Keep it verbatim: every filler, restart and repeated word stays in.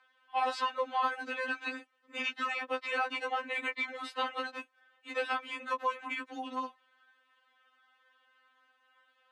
அரசாங்கம் மாறினதுல இருந்து நீதித்துறையை பத்தி அதிகமா நெகட்டிவ் நியூஸ் தான் வருது. இதெல்லாம் எங்க போய் முடிய போகுதோ?